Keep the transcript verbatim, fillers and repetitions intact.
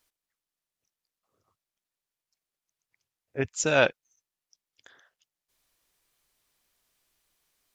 It's uh